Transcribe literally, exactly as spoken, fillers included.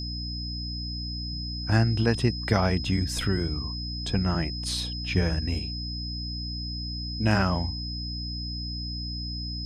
and let it guide you through tonight's journey. Now,